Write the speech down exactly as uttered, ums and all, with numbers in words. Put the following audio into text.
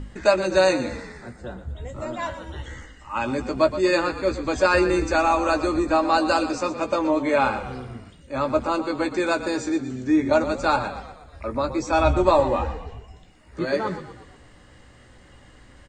में जाएंगे। अच्छा, नहीं तो बाकी यहाँ कुछ बचा ही नहीं, चारा उरा जो भी था माल जाल के सब खत्म हो गया है। यहाँ बथान पे बैठे रहते हैं, श्री घर बचा है और बाकी सारा डूबा हुआ है। तो